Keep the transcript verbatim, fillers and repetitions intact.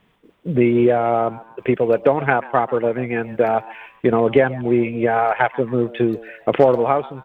the, uh, the people that don't have proper living. And, uh, you know, again, we uh, have to move to affordable housing